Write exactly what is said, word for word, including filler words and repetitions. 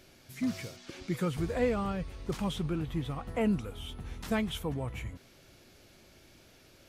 future, because with A I, the possibilities are endless. Thanks for watching.